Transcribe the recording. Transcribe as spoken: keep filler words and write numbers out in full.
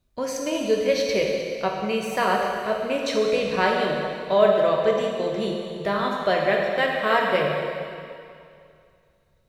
उसमें युधिष्ठिर अपने साथ अपने छोटे भाइयों और द्रौपदी को भी दाँव पर रखकर हार गए।